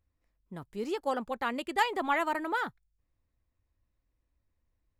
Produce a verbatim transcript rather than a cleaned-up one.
நான் பெரிய கோலம் போட்ட அன்னைக்கு தான் இந்த மழை வரணுமா?